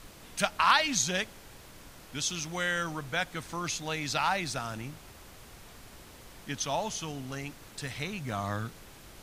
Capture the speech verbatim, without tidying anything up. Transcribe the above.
to Isaac. This is where Rebekah first lays eyes on him. It's also linked to Hagar